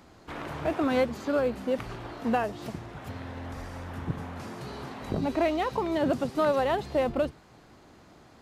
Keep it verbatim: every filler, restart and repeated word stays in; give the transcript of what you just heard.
Поэтому я решила идти дальше. На крайняк у меня запасной вариант, что я просто